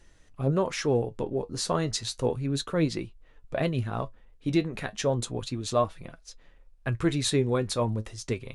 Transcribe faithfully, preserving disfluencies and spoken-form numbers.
I'm not sure but what the scientists thought he was crazy, but anyhow, he didn't catch on to what he was laughing at, and pretty soon went on with his digging.